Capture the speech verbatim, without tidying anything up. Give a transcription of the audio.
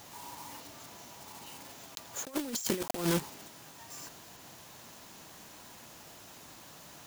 формы из силикона